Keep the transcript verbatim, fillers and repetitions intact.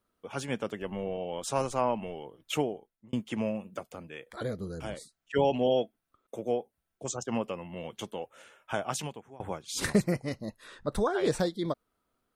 始めた時はもう、澤田さんはもう超人気者だったんで。ありがとうございます。はい、今日も、ここ、来させてもらったのも、ちょっと、はい、足元ふわふわしてます。まあ、とはいえ最近、まあ、